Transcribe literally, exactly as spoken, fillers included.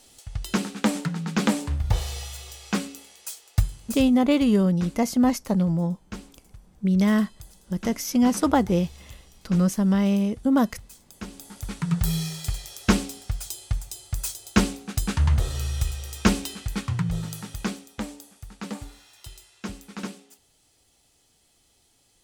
でになれるようにいたしましたのも、皆私がそばで殿様へうまく